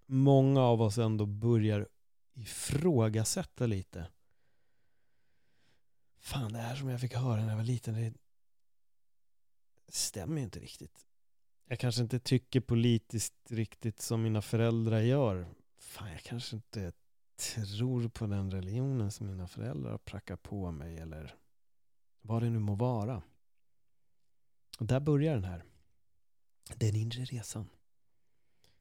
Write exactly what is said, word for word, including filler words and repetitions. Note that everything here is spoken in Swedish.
många av oss ändå börjar ifrågasätta lite. Fan, det här som jag fick höra när jag var liten, det stämmer inte riktigt. Jag kanske inte tycker politiskt riktigt som mina föräldrar gör. Fan, jag kanske inte tror på den religionen som mina föräldrar prackar på mig, eller vad det nu må vara. Och där börjar den här. Den inre resan.